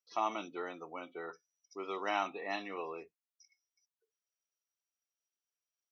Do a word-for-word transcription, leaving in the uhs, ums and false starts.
common during the winter, with around annually.